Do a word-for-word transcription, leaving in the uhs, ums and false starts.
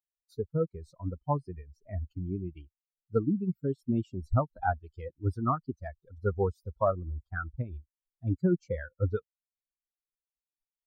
to focus on the positives and community. The leading First Nations health advocate was an architect of the Voice to Parliament campaign and co-chair of the